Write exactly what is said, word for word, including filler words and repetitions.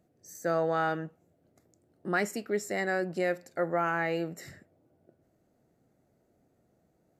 So um, my Secret Santa gift arrived